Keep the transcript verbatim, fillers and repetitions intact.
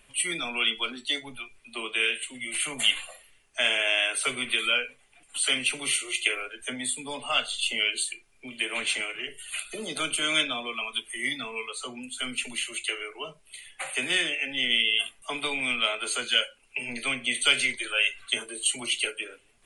去农路里边的结果都都的出有手笔，呃，这个就是生全部熟悉了的，这边送到他几千元的是，那种钱的，你到专业农路了，或者培育农路了，这我们这全部熟悉了了，现在你安东了的啥子，你从你自己的来，这样的全部熟悉了。